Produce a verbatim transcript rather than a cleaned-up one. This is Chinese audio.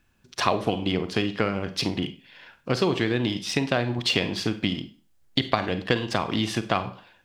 嘲讽你有这一个经历，而是我觉得你现在目前是比一般人更早意识到